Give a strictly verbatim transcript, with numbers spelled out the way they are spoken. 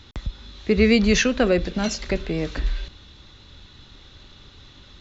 переведи шутовой пятнадцать копеек